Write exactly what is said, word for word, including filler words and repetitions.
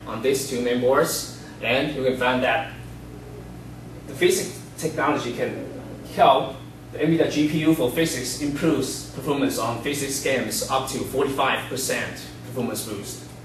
on these two main boards, and you can find that the physics technology can help the NVIDIA G P U for physics improves performance on physics games up to forty-five percent performance boost.